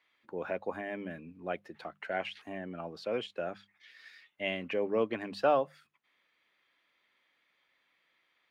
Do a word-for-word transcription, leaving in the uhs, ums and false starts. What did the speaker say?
People heckle him and like to talk trash to him and all this other stuff. And Joe Rogan himself